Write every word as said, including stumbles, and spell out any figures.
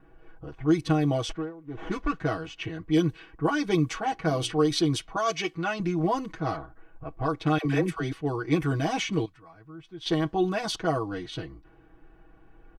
A three-time Australia Supercars champion, driving Trackhouse Racing's Project ninety-one car, a part-time entry for international drivers to sample NASCAR racing.